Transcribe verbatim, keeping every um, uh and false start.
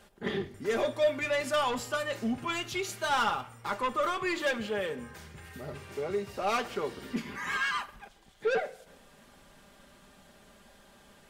Jeho kombinéza ostane úplne čistá. Ako to robíš, Evžen? Mám skvelý sáčok.